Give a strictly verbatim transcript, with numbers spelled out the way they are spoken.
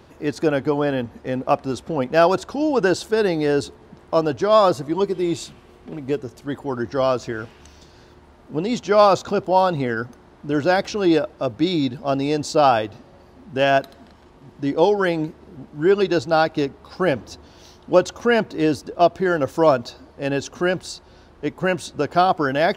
it's going to go in and, and up to this point. Now what's cool with this fitting is on the jaws, if you look at these, let me get the three-quarter jaws here. When these jaws clip on here, there's actually a, a bead on the inside that the O-ring really does not get crimped. What's crimped is up here in the front, and it's crimps, it crimps the copper, and actually